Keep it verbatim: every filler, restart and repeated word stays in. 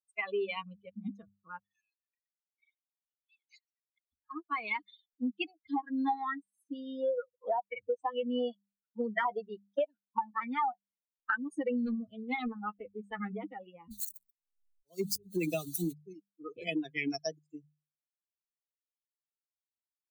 sekali ya mikirnya coklat. Apa ya? Mungkin karena si latte pisang ini mudah dibikin, makanya kamu sering nemuinnya emang latte pisang aja kali ya. Oh itu paling gampang sih, enak-enak aja sih.